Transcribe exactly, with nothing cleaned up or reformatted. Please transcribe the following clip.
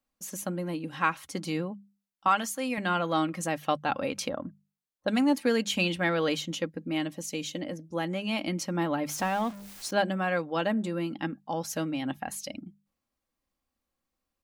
this is something that you have to do, honestly, you're not alone because I felt that way too. Something that's really changed my relationship with manifestation is blending it into my lifestyle so that no matter what I'm doing, I'm also manifesting.